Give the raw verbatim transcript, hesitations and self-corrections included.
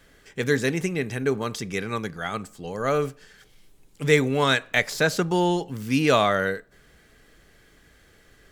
If there's anything Nintendo wants to get in on the ground floor of, they want accessible V R